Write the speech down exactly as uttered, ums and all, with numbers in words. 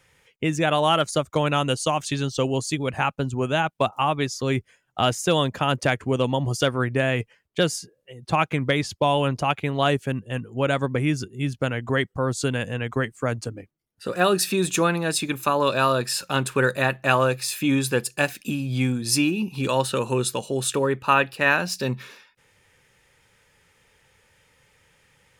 He's got a lot of stuff going on this offseason, so we'll see what happens with that. But obviously, uh, still in contact with him almost every day, just talking baseball and talking life and, and whatever. But he's he's been a great person and a great friend to me. So Alex Fuse joining us. You can follow Alex on Twitter at Alex Fuse. That's F E U Z. He also hosts the Whole Story podcast. And